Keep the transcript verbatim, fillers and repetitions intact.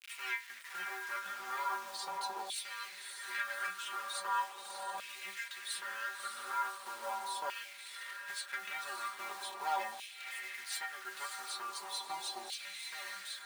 So you can feel that you are on the sensitive side, the intellectual side, the creative side, and you are the wrong side. This can easily be explained if you consider the differences of species and forms.